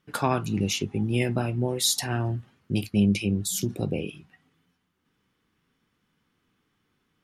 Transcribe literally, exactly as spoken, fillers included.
A car dealership in nearby Morristown nicknamed him Super Babe.